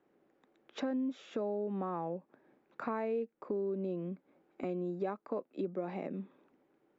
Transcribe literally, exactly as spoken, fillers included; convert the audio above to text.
Chen Show Mao, Kai Kuning and Yaacob Ibrahim.